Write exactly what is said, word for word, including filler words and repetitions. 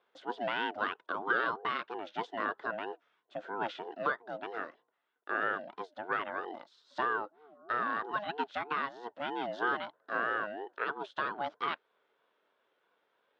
This was made like a while back and is just now coming to fruition, might be denied, um, as the writer on this. So, um, I want to get your guys' opinions on it. Um, I will start with Act